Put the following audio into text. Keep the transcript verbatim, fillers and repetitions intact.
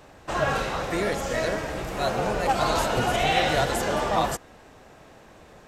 Beer is better, but more like other sports. Maybe other sports.